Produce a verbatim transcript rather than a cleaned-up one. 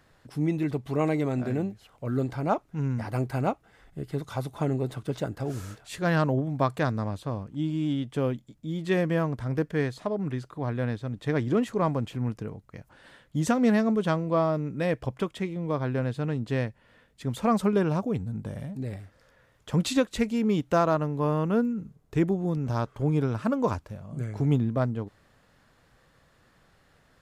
국민들을 더 불안하게 만드는 알겠습니다. 언론 탄압, 음. 야당 탄압 계속 가속화하는 건 적절치 않다고 봅니다. 시간이 한 오 분밖에 안 남아서 이 저 이재명 당대표의 사법 리스크 관련해서는 제가 이런 식으로 한번 질문을 드려볼게요. 이상민 행안부 장관의 법적 책임과 관련해서는 이제 지금 설왕설래를 하고 있는데 네. 정치적 책임이 있다라는 거는 대부분 다 동의를 하는 것 같아요. 네. 국민 일반적으로.